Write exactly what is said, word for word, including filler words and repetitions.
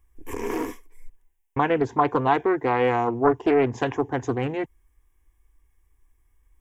My name is Michael Nyberg. I uh, work here in central Pennsylvania.